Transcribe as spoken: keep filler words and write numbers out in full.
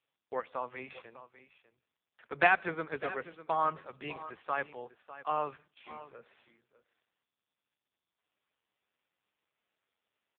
or salvation. But baptism is a response of being a disciple of Jesus.